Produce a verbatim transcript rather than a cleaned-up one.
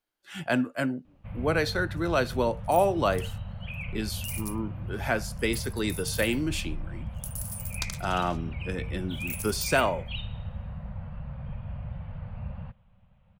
And and what I started to realize, well, all life is has basically the same machinery. Um, in the cell